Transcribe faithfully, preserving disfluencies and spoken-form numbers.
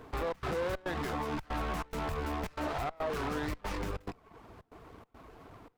the pig. I reach